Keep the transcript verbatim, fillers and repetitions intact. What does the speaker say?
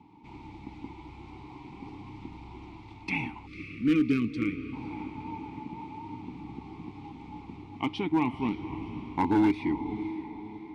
Damn. Men are down tight. I'll check around front. I'll go with you.